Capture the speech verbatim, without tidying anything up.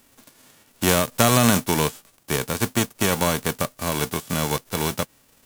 Ja tällainen tulos tietäisi pitkiä vaikeita hallitusneuvotteluita.